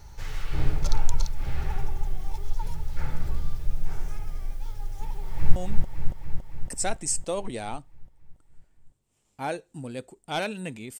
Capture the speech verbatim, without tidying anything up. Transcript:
קצת היסטוריה על, מולק... על נגיף